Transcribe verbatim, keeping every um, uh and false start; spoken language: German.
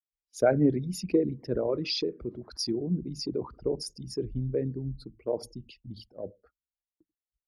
Seine riesige literarische Produktion wies jedoch trotz dieser Hinwendung zur Plastik nicht ab.